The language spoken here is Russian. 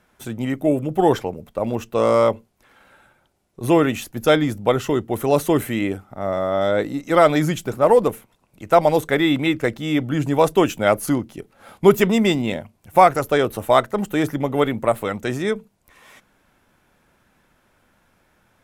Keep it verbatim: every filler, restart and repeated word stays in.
средневековому прошлому, потому что Зорич специалист большой по философии э, ираноязычных народов, и там оно скорее имеет какие ближневосточные отсылки. Но тем не менее, факт остается фактом, что если мы говорим про фэнтези,